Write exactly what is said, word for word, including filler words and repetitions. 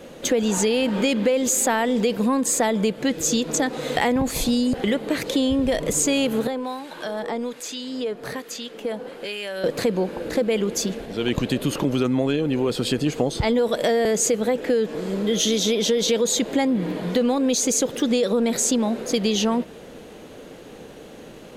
Actualiser des belles salles, des grandes salles, des petites, un amphi, le parking, c'est vraiment euh, un outil pratique et euh, très beau, très bel outil. Vous avez écouté tout ce qu'on vous a demandé au niveau associatif, je pense? Alors, euh, c'est vrai que j'ai, j'ai, j'ai reçu plein de demandes, mais c'est surtout des remerciements. C'est des gens